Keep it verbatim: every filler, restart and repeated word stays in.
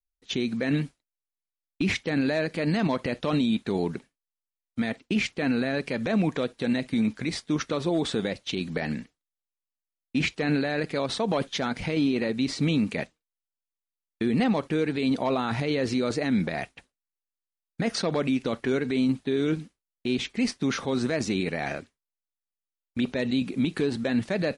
Isten lelke nem a te tanítód, mert Isten lelke bemutatja nekünk Krisztust az Ószövetségben. Isten lelke a szabadság helyére visz minket. Ő nem a törvény alá helyezi az embert. Megszabadít a törvénytől, és Krisztushoz vezérel. Mi pedig miközben fedett